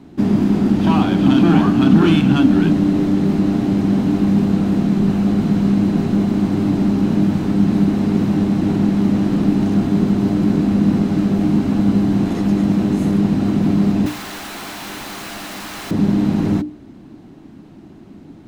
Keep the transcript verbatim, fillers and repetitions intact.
five hundred, three hundred.